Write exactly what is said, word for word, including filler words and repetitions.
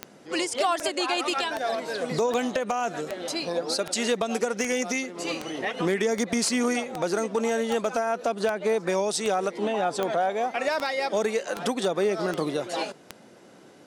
Police की ओर से दी गई थी क्या? दो घंटे बाद सब चीजें बंद कर दी गई थी, मीडिया की पीसी हुई, बजरंग पुनिया ने बताया, तब जाके बेहोशी हालत में यहाँ से उठाया गया। और ये रुक जा भाई, एक मिनट रुक जा।